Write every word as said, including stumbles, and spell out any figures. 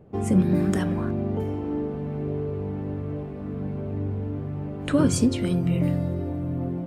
C'est mon monde à moi. Toi aussi tu as une bulle.